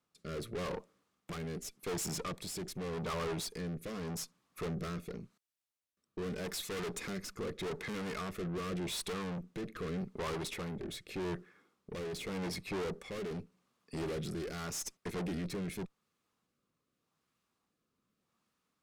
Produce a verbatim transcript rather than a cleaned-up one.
as well. Binance faces up to six million dollars in fines from BaFin. Well, an ex-Florida tax collector apparently offered Roger Stone Bitcoin while he was trying to secure while he was trying to secure a pardon. He allegedly asked, "If I get you two hundred fifty